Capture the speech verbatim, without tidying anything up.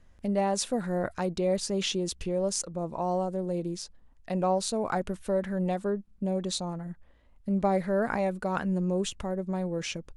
And as for her, I dare say she is peerless above all other ladies, and also I preferred her never no dishonour, and by her I have gotten the most part of my worship.